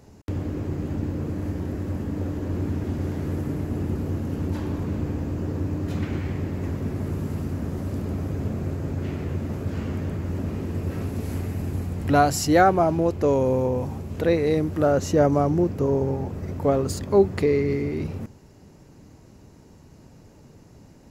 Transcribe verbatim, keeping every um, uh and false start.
Plus Yamamoto, three M plus Yamamoto equals okay.